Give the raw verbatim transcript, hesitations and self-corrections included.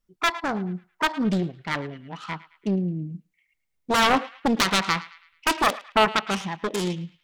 ก็คงก็คงดีเหมือนกันเลยนะคะอืมแล้วคุณตาคะถ้าเกิดเราจะไปหาตัวเอง